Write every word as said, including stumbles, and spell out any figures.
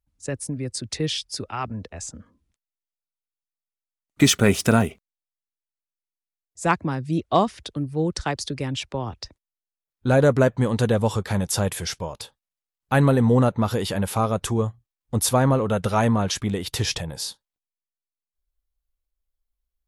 setzen wir zu Tisch zu Abendessen. Gespräch drei. Sag mal, wie oft und wo treibst du gern Sport? Leider bleibt mir unter der Woche keine Zeit für Sport. Einmal im Monat mache ich eine Fahrradtour und zweimal oder dreimal spiele ich Tischtennis.